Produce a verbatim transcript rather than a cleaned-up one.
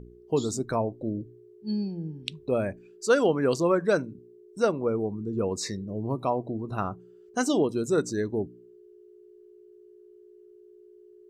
或者是高估。嗯，对，所以我们有时候会认认为我们的友情我们会高估它，但是我觉得这个结果